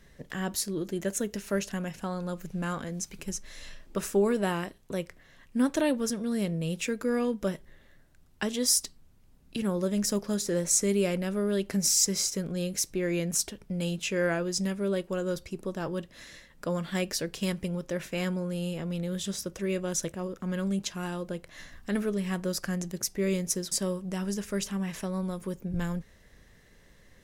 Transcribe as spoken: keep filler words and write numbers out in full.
Absolutely. That's like the first time I fell in love with mountains, because before that, like, not that I wasn't really a nature girl, but I just, you know, living so close to the city, I never really consistently experienced nature. I was never like one of those people that would go on hikes or camping with their family. I mean, it was just the three of us. Like, I, I'm an only child. Like, I never really had those kinds of experiences. So that was the first time I fell in love with mountains.